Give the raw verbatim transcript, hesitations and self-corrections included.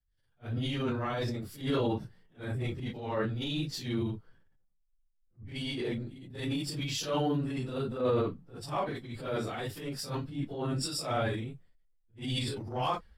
a new and rising field, and I think people are need to be they need to be shown the, the, the, the topic, because I think some people in society, these rock